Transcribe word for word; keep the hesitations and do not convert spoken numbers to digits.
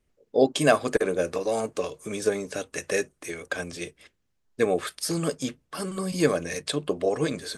大きなホテルがドドーンと海沿いに立っててっていう感じ。でも普通の一般の家はね、ちょっとボロいんです